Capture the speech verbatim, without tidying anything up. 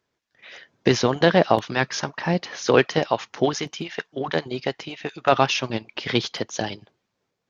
Besondere Aufmerksamkeit sollte auf positive oder negative Überraschungen gerichtet sein.